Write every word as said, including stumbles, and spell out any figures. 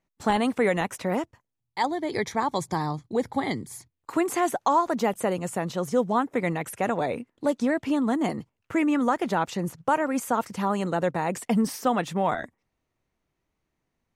Planning for your next trip? Elevate your travel style with Quince. Quince has all the jet-setting essentials you'll want for your next getaway, like European linen, premium luggage options, buttery soft Italian leather bags, and so much more.